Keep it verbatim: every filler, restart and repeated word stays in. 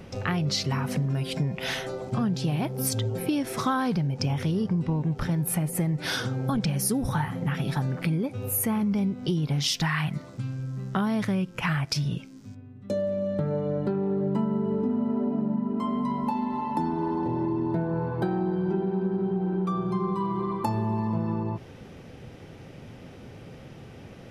einschlafen möchten. Und jetzt viel Freude mit der Regenbogenprinzessin und der Suche nach ihrem glitzernden Edelstein. Eure Kathi.